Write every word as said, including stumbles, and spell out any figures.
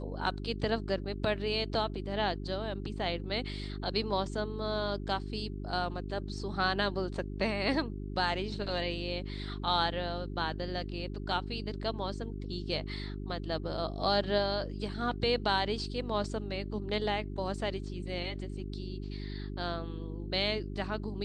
आपकी तरफ गर्मी पड़ रही है तो आप इधर आ जाओ एमपी साइड में। अभी मौसम काफी मतलब सुहाना बोल सकते हैं बारिश हो रही है और बादल लगे, तो काफी इधर का मौसम ठीक है मतलब। और यहाँ पे बारिश के मौसम में घूमने लायक बहुत सारी चीजें हैं, जैसे कि अम, मैं जहाँ घूमी